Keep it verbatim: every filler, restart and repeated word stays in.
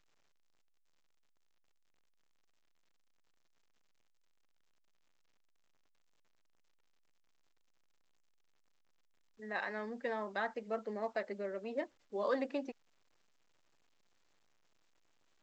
لا، انا ممكن ابعت لك برضو مواقع تجربيها واقول لك انت.